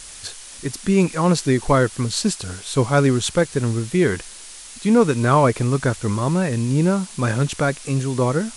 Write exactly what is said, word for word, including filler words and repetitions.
It's being honestly acquired from a sister, so highly respected and revered. Do you know that now I can look after Mama and Nina, my hunchback angel daughter?